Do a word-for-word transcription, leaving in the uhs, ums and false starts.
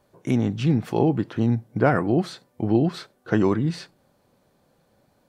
in a gene flow between direwolves, wolves, coyotes,